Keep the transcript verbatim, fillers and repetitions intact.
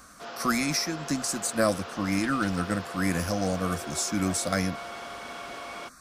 Creation thinks it's now the creator, and they're going to create a hell on earth with pseudoscience